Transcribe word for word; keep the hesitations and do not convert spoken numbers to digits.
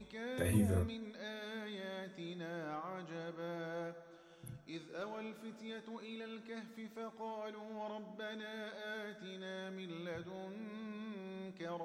كانوا من آياتنا عجبا إذ أوى الفتية إلى الكهف فقالوا ربنا آتنا من لدنك